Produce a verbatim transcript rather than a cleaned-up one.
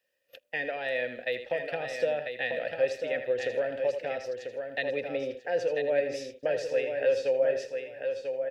And I am a podcaster, and I, a and I host the Emperors of Rome podcast. And with me, as always, mostly, as always, as always.